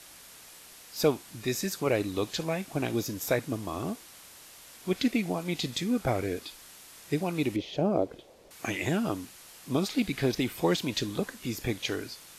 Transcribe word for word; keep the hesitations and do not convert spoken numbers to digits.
So this is what I looked like when I was inside Mama? What do they want me to do about it? They want me to be shocked. I am. Mostly because they forced me to look at these pictures.